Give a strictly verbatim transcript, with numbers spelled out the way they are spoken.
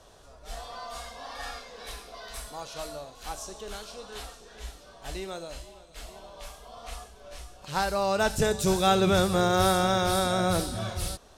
ماشاءالله خسته که نشده علی مدد. حرارت تو قلب من